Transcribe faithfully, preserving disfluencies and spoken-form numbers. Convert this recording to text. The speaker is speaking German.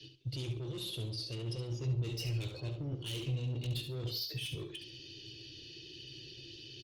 Die Brüstungsfelder sind mit Terrakotten eigenen Entwurfs geschmückt.